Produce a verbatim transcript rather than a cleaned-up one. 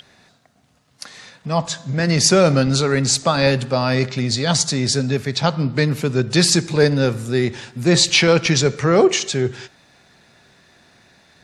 Not many sermons are inspired by Ecclesiastes, and if it hadn't been for the discipline of the this church's approach to